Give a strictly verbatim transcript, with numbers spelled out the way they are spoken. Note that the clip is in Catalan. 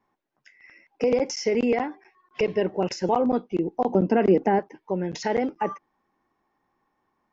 Que lleig seria que per qualsevol motiu o contrarietat començàrem a tenir